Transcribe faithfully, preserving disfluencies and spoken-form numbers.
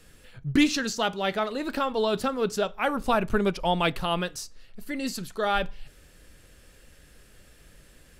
Be sure to slap a like on it. Leave a comment below. Tell me what's up. I reply to pretty much all my comments. If you're new, subscribe.